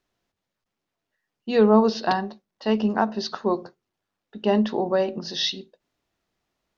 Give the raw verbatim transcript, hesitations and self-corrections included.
He arose and, taking up his crook, began to awaken the sheep.